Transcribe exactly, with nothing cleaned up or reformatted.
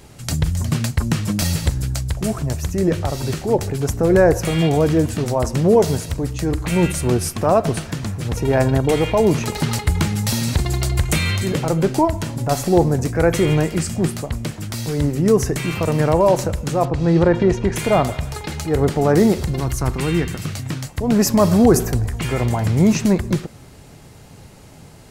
Кухня в стиле арт-деко предоставляет своему владельцу возможность подчеркнуть свой статус и материальное благополучие. Стиль арт-деко, дословно декоративное искусство, появился и формировался в западноевропейских странах в первой половине двадцатого века. Он весьма двойственный, гармоничный и